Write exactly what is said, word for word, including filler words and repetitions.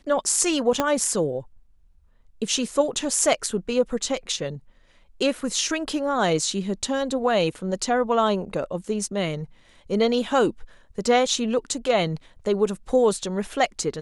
not see what I saw. If she thought her sex would be a protection, if with shrinking eyes she had turned away from the terrible anger of these men, in any hope that ere she looked again they would have paused and reflected